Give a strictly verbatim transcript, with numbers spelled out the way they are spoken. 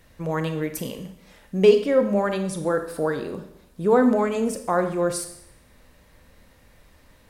morning routine. Make your mornings work for you. Your mornings are your